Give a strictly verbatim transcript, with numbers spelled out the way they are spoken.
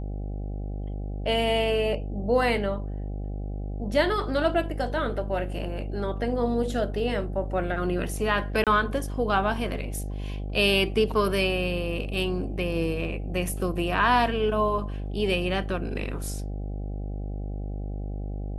Eh, bueno, ya no, no lo practico tanto porque no tengo mucho tiempo por la universidad, pero antes jugaba ajedrez, eh, tipo de, en- de, de estudiarlo y de ir a torneos.